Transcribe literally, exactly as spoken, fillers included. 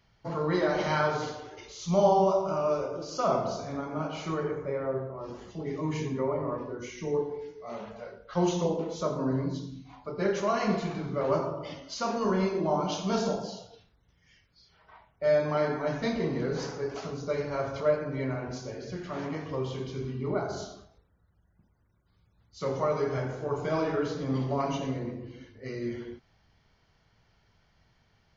Korea has small uh, subs, and I'm not sure if they are, are fully ocean-going or if they're short uh, coastal submarines, but they're trying to develop submarine-launched missiles. And my, my thinking is that since they have threatened the United States, they're trying to get closer to the U S. So far, they've had four failures in launching a, a